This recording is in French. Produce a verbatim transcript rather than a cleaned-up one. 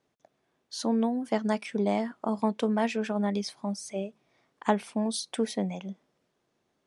Son nom vernaculaire rend hommage au journaliste français Alphonse Toussenel.